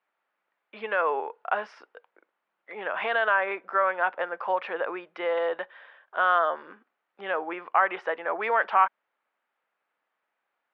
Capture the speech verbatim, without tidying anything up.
you know, us, you know, Hannah and I growing up in the culture that we did, um, you know, we've already said, you know, we weren't talking